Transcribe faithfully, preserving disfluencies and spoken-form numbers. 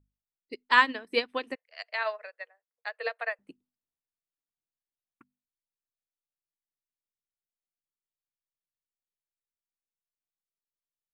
Sí, ah, no, si es fuerte, eh, ahórratela, hátela para ti.